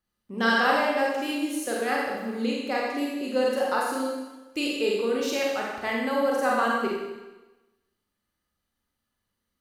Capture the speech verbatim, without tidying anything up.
नागालँडांतली ही सगळ्यांत व्हडली कॅथलिक इगर्ज आसून ती एकुणशे अठ्ठ्याण्णव वर्सा बांदली.